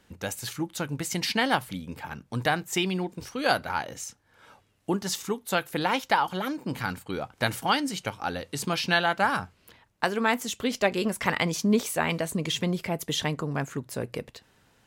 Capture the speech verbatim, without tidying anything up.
dass das Flugzeug ein bisschen schneller fliegen kann und dann zehn Minuten früher da ist und das Flugzeug vielleicht da auch landen kann früher, dann freuen sich doch alle, ist man schneller da. Also du meinst, es spricht dagegen, es kann eigentlich nicht sein, dass es eine Geschwindigkeitsbeschränkung beim Flugzeug gibt?